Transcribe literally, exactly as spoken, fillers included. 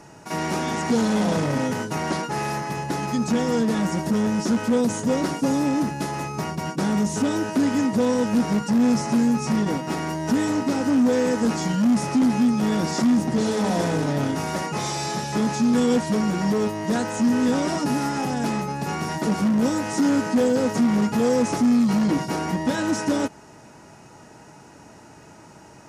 Let's go. You can tell it as it comes across the phone. Now there's something involved with the distance here. Tell by the way that she used to be near. She's gone. Don't you know it from the look that's in your eye? If you want a girl to be close to you, you better start